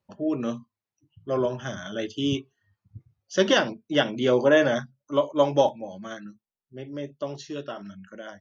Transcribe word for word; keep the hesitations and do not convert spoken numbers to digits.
พูดเนาะเราลองหาอะไรที่สักอย่างอย่างเดียวก็ได้นะลองลองบอกหมอมาเนาะไม่ไม่ต้องเชื่อตามนั้นก็ได้